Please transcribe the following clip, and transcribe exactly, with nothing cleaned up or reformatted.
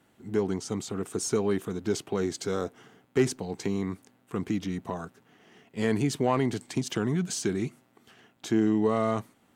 building some sort of facility for the displaced uh, baseball team from P G E Park. And he's wanting to, he's turning to the city to uh,